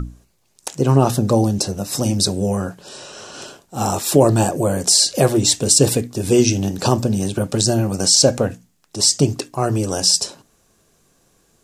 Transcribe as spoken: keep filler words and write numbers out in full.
they don't often go into the Flames of War uh, format where it's every specific division and company is represented with a separate, distinct army list.